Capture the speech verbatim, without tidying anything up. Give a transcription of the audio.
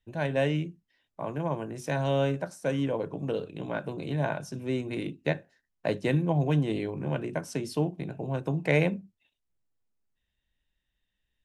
Thì đi, còn nếu mà mình đi xe hơi, taxi đồ thì cũng được, nhưng mà tôi nghĩ là sinh viên thì chắc tài chính cũng hông có nhiều, nếu mà đi taxi suốt thì nó cũng hơi tốn kém.